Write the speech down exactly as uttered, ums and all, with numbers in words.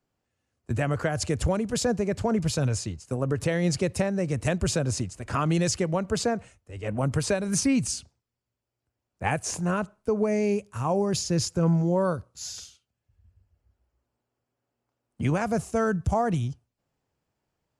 The Democrats get twenty percent, they get twenty percent of seats. The Libertarians get ten, they get ten percent of seats. The Communists get one percent, they get one percent of the seats. That's not the way our system works. You have a third party